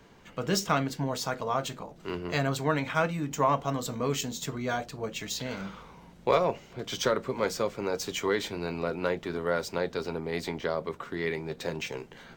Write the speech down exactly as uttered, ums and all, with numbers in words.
But this time it's more psychological. Mm-hmm. And I was wondering, how do you draw upon those emotions to react to what you're seeing? Well, I just try to put myself in that situation and let Night do the rest. Night does an amazing job of creating the tension.